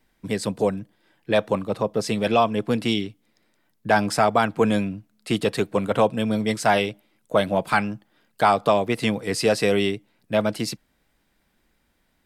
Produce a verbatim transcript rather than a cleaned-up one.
เหตุสมผลและผลกระทบต่อสิ่งแวดล้อมในพื้นที่ดังชาวบ้านผู้หนึ่งที่จะถูกผลกระทบในเมืองเวียงไสแขวงหัวพันกล่าวต่อวิทยุเอเชียเสรีในวันที่สิบ